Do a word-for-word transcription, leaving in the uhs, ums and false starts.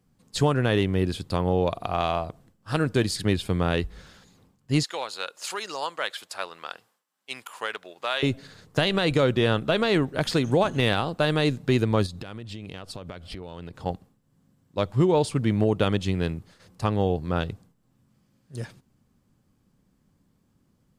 two hundred eighteen metres for Tonga, uh, one hundred thirty-six metres for May. These guys are three line breaks for Taylor May. Incredible. They they may go down. They may actually right now. They may be the most damaging outside back duo in the comp. Like who else would be more damaging than Tonga or May? Yeah.